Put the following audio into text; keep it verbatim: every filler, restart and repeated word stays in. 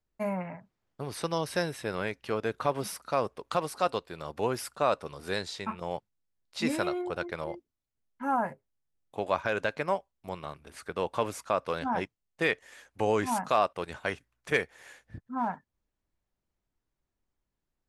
ええ、でもその先生の影響でカブスカウト、カブスカウトっていうのはボーイスカウトの前身あ、の小さな子だええ、けのはい、子が入るだけのもんなんですけど、カブスカートに入っはい、て、ボーイスはい、カートに入って、はい。